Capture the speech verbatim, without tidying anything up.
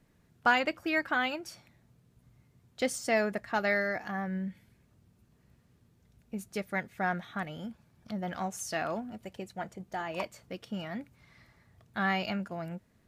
Buy the clear kind, just so the color um, is different from honey. And then also, if the kids want to dye it, they can. I am going